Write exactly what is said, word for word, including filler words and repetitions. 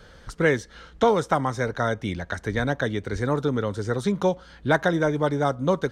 Express, todo está más cerca de ti. La Castellana, calle trece Norte, número once cero cinco. La calidad y variedad no te